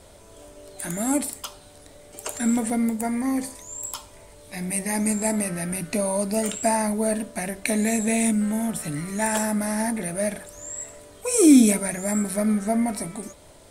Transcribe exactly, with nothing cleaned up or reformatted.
Vamos. Vamos, vamos, vamos. Dame, dame, dame, dame todo el power para que le demos en la madre. A ver. Uy, a ver, vamos, vamos, vamos.